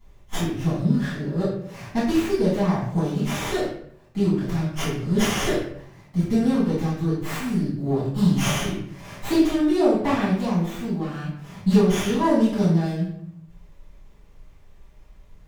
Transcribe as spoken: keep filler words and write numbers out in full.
融合。那第四个叫回射，第五个叫折射，第第六个叫做自我意识。所以这六大要素啊，有时候你可能